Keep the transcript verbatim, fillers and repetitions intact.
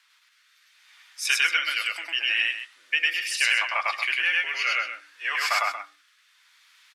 Ces deux mesures combinées bénéficieraient en particulier aux jeunes et aux femmes.